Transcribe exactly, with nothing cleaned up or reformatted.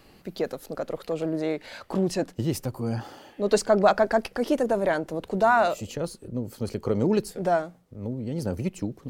пикетов, на которых тоже людей крутят. Есть такое. Ну, то есть, как бы, а как, как, какие тогда варианты? Вот куда... Сейчас, ну, в смысле, кроме улиц? Да. Ну, я не знаю, в YouTube.